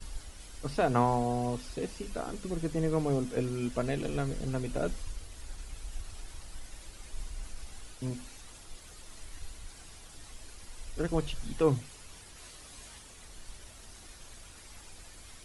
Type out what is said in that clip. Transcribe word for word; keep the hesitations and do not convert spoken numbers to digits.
O sea, no sé si tanto porque tiene como el, el panel en la, en la mitad. Mm, Era como chiquito.